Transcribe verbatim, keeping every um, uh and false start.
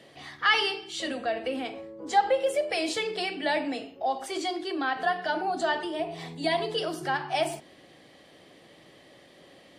आइए शुरू करते हैं। जब भी किसी पेशेंट के ब्लड में ऑक्सीजन की मात्रा कम हो जाती है, यानी कि उसका एस